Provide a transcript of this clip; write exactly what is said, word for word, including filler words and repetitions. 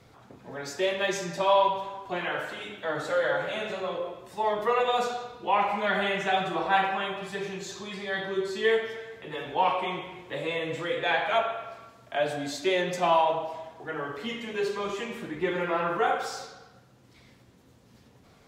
We're going to stand nice and tall, plant our feet, or sorry, our hands on the floor in front of us, walking our hands down to a high plank position, squeezing our glutes here, and then walking the hands right back up as we stand tall. We're going to repeat through this motion for the given amount of reps.